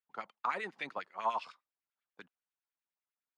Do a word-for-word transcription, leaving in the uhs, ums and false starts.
woke up. I didn't think like, oh, the